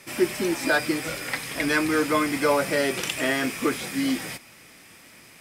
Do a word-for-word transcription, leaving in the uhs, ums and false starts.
fifteen seconds, and then we're going to go ahead and push the